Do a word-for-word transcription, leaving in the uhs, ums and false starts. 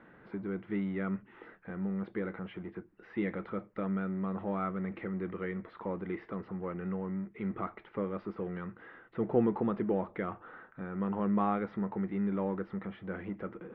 Så du vet, V M, många spelare kanske är lite sega trötta, men man har även en Kevin De Bruyne på skadelistan som var en enorm impact förra säsongen, som kommer komma tillbaka. Man har en Mahrez som har kommit in i laget som kanske inte har hittat